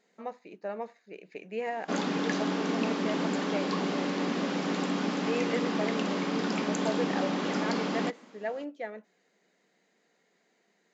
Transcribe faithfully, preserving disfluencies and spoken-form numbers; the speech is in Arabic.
طالما في طالما في في إيديها تخصص إن هي شايفة مرتاح، ليه لازم كمان يبقى في مقابل أو نعمل ده بس لو أنتِ عملتِ